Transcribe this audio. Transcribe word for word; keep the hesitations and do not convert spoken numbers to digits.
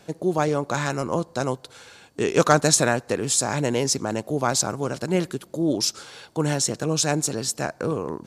Kuva, jonka hän on ottanut, joka on tässä näyttelyssä, hänen ensimmäinen kuvansa on vuodelta tuhatyhdeksänsataaneljäkymmentäkuusi, kun hän sieltä Los Angelesista